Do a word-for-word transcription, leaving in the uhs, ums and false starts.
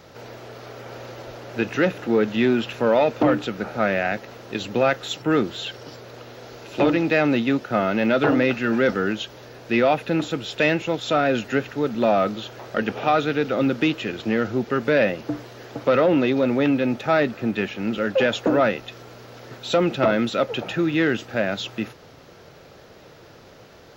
The driftwood used for all parts of the kayak is black spruce. Floating down the Yukon and other major rivers, the often substantial-sized driftwood logs are deposited on the beaches near Hooper Bay, but only when wind and tide conditions are just right. Sometimes up to two years pass before